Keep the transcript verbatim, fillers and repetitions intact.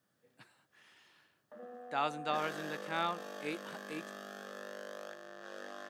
Thousand dollars in the account. Eight eight.